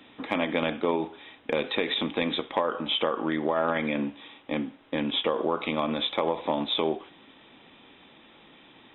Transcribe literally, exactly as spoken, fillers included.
we're kind of going to go uh, take some things apart and start rewiring and, and, and start working on this telephone. So